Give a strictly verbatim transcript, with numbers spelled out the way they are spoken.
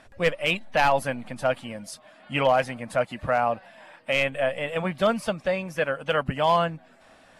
We have eight thousand Kentuckians utilizing Kentucky Proud, and, uh, and and we've done some things that are that are beyond